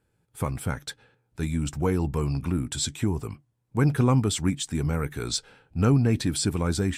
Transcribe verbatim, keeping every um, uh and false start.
Fun fact, they used whalebone glue to secure them. When Columbus reached the Americas, no native civilization